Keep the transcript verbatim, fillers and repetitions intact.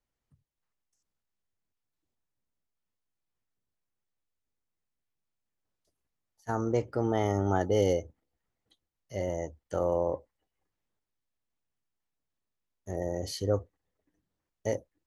さんびゃくめんまで、えーっと、えー、白、え、